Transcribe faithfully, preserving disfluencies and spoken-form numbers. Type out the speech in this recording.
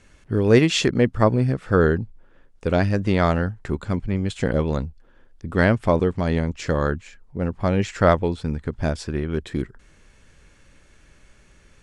The related ship may probably have heard that I had the honor to accompany Mister Evelyn, the grandfather of my young charge, when upon his travels in the capacity of a tutor.